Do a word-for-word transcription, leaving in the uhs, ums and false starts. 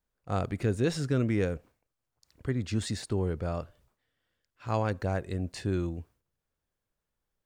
uh, because this is going to be a pretty juicy story about how I got into